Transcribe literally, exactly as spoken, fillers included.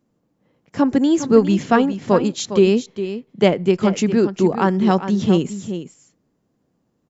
Companies will be fined for each day that they contribute to unhealthy haze.